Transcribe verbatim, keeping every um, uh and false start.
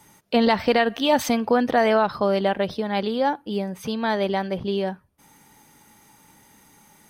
En la jerarquía se encuentra debajo de la Regionalliga y encima de Landesliga.